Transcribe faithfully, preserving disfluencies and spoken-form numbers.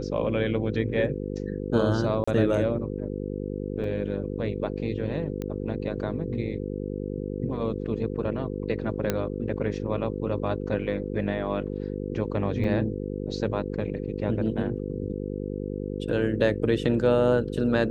सौ वाला ले लो, मुझे क्या है। तो हाँ सौ वाला सही लिया बात। उन्होंने। फिर वही बाकी जो है अपना क्या काम है कि अ, तुझे पूरा ना देखना पड़ेगा, डेकोरेशन वाला पूरा बात कर ले विनय और जो कनौजिया है हम्म, उससे बात कर ले कि क्या करना है। चल डेकोरेशन का, चल मैं